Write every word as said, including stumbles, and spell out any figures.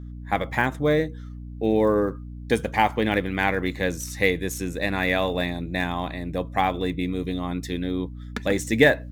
have a pathway, or does the pathway not even matter because, hey, this is N I L land now, and they'll probably be moving on to a new place to get